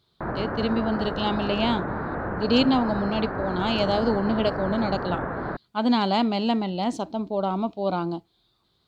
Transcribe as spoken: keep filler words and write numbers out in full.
திரும்பி வந்திருக்கலாம் இல்லையா? திடீர்னு அவங்க முன்னாடி போனால் ஏதாவது ஒன்று கிடக்க ஒன்று நடக்கலாம். அதனால் மெல்ல மெல்ல சத்தம் போடாமல் போகிறாங்க.